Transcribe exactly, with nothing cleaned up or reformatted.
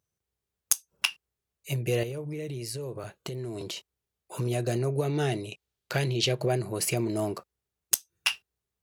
Embeera y'obwire eriizooba tinungi, omuyaga n'ogw'amaani kandi nihaija kuba nihoosya munonga.